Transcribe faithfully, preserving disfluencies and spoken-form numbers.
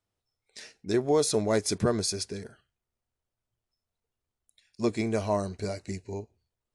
There was some white supremacists there looking to harm black people.